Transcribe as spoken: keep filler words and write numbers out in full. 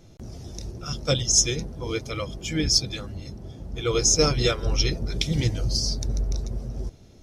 Harpalissé aurait alors tué ce dernier et l'aurait servi à manger de Clyménos.